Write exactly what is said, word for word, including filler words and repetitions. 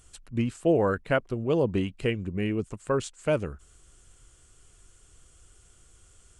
before Captain Willoughby came to me with the first feather.